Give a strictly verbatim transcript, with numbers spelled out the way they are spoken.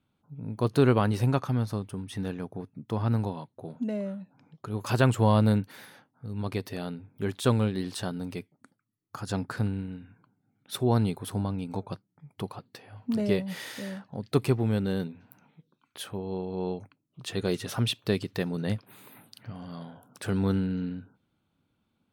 것들을 많이 생각하면서 좀 지내려고 또 하는 것 같고 네. 그리고 가장 좋아하는 음악에 대한 열정을 잃지 않는 게 가장 큰 소원이고 소망인 것 같도 같아요. 그게 네. 네. 어떻게 보면은 저 제가 이제 삼십 대이기 때문에 어, 젊은